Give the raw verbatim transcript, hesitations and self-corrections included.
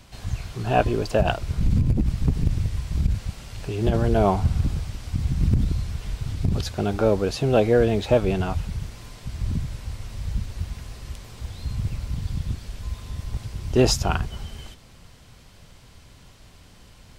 I'm happy with that. Because you never know what's going to go, but it seems like everything's heavy enough. This time.